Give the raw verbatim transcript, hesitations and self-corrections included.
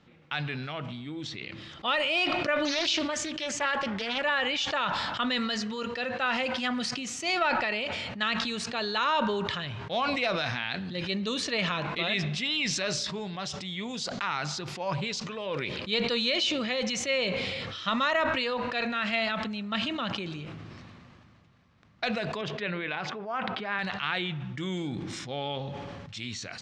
and not use him. और एक प्रभु यीशु मसीह के साथ गहरा रिश्ता हमें मजबूर करता है कि हम उसकी सेवा करें, ना कि उसका लाभ उठाएं. On the other hand, लेकिन दूसरे हाथ पर it is Jesus who must use us for his glory. ये तो यीशु है जिसे हमारा प्रयोग करना है अपनी महिमा के लिए. And the question will ask, what can I do for Jesus?